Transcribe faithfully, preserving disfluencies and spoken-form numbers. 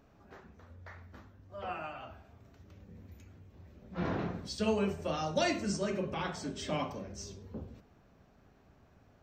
Uh, so if uh, life is like a box of chocolates,